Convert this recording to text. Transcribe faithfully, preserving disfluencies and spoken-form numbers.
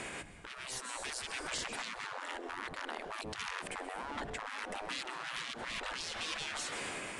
Afternoon, drive the main line,